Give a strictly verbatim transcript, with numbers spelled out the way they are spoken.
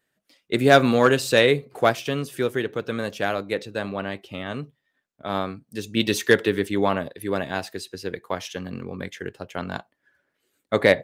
If you have more to say, questions, feel free to put them in the chat. I'll get to them when I can. Um, just be descriptive if you want to if you want to ask a specific question, and we'll make sure to touch on that. Okay,